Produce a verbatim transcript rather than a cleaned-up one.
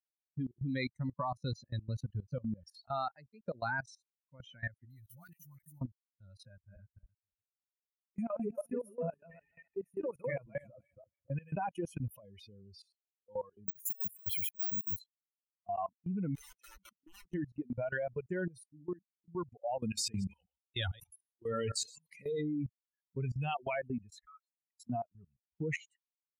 who, who may come across this and listen to it. So yes. uh, I think the last question I have for you is, why did you want to come on uh, Sad Path? You know, it's still, uh, it's still a stuff. And it's not just in the fire service or in, for first responders. Um, even the military's getting better at, but they're in a, we're we're all in the same boat. Yeah, right? Where it's okay, but it's not widely discussed. It's not really pushed.